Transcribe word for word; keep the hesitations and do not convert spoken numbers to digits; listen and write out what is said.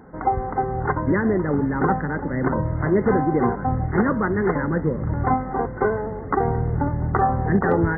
Yamen da wulla makara to kai maro. Anya to da gide maka. Anya bannan ga majoro. An tawo